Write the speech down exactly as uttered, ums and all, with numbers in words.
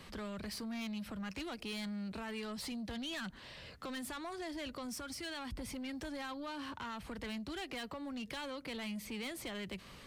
Otro resumen informativo aquí en Radio Sintonía. Comenzamos desde el Consorcio de Abastecimiento de Aguas a Fuerteventura, que ha comunicado que la incidencia detectada